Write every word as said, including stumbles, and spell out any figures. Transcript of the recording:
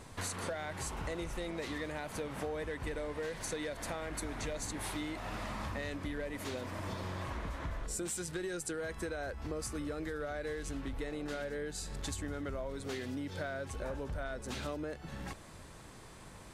cracks, anything that you're going to have to avoid or get over, so you have time to adjust your feet and be ready for them. Since this video is directed at mostly younger riders and beginning riders, just remember to always wear your knee pads, elbow pads, and helmet.